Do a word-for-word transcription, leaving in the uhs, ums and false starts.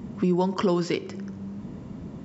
we won't close it.